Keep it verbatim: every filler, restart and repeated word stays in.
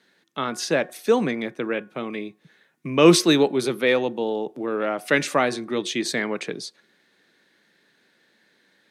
on set filming at the Red Pony, mostly what was available were uh, French fries and grilled cheese sandwiches.